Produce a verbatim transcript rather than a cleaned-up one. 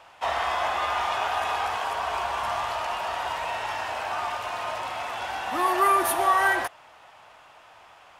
The Roots Warren